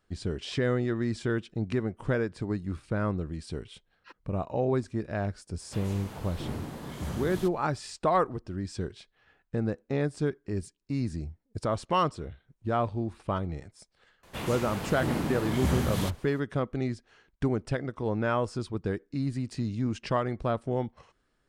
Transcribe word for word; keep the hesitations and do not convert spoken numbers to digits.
research, sharing your research, and giving credit to where you found the research. But I always get asked the same question. Where do I start with the research? And the answer is easy. It's our sponsor, Yahoo Finance. Whether I'm tracking the daily movement of my favorite companies, doing technical analysis with their easy-to-use charting platform,